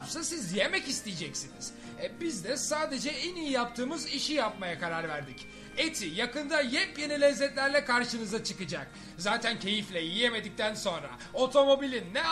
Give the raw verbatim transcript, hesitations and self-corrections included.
siz yemek isteyeceksiniz. E, biz de sadece en iyi yaptığımız işi yapmaya karar verdik. Eti yakında yepyeni lezzetlerle karşınıza çıkacak. Zaten keyifle yiyemedikten sonra otomobilin ne